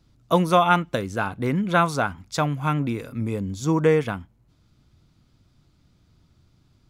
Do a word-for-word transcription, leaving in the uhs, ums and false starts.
Ông Gioan Tẩy Giả đến rao giảng trong hoang địa miền Giu-đê rằng: